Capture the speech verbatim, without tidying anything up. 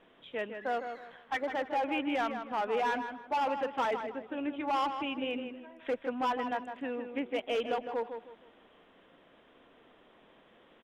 So, like I said, I really am sorry, and what I would advise is as soon as you are feeling fit and well enough to visit a local